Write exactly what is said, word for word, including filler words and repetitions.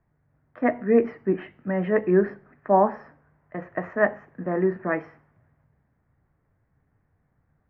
Cap rates, which measure yields, fall as assets values rise.